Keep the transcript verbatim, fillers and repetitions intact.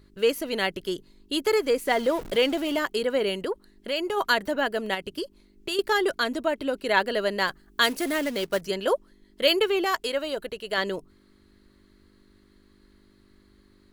వేసవి నాటికి, ఇతర దేశాల్లో రెండువేల ఇరవై రెండు రెండో అర్ధభాగం నాటికి టీకాలు అందుబాటులోకి రాగలవన్న అంచనాల నేపథ్యంలో రెండువేల ఇరవై ఒకటికి గాను